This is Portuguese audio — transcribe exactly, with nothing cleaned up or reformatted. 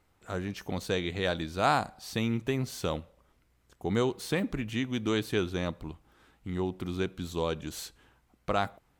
a gente consegue realizar sem intenção. Como eu sempre digo e dou esse exemplo em outros episódios, para